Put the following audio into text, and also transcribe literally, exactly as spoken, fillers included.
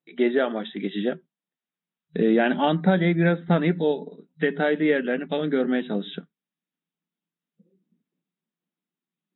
gezi amaçlı geçeceğim. Ee, yani Antalya'yı biraz tanıyıp o detaylı yerlerini falan görmeye çalışacağım.